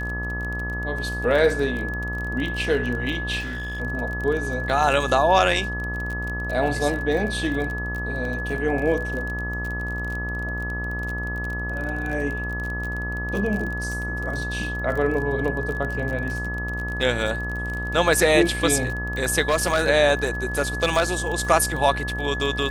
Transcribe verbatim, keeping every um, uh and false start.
Elvis Presley, Richard Rich, alguma coisa. Caramba, da hora, hein? É uns nomes bem antigos. É, quer ver um outro? Ai. Todo mundo. A gente, agora eu não vou, eu não vou tocar aqui a minha lista. Aham. Uhum. Não, mas é Enfim. tipo assim. Você gosta mais. É, tá escutando mais os, os classic rock, tipo do, do,